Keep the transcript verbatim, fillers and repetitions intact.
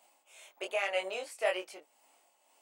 began a new study to